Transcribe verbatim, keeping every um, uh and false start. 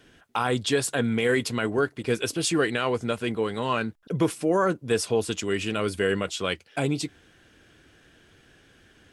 I just am married to my work because, especially right now with nothing going on, before this whole situation, I was very much like, I need to